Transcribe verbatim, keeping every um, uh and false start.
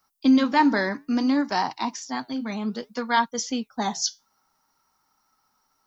In November, "Minerva" accidentally rammed the "Rothesay"-class.